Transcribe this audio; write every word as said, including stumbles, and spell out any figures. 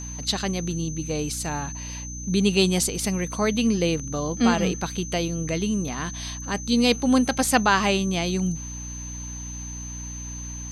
at saka niya binibigay sa binigay niya sa isang recording label para mm-hmm. ipakita yung galing niya. At yun nga, pumunta pa sa bahay niya yung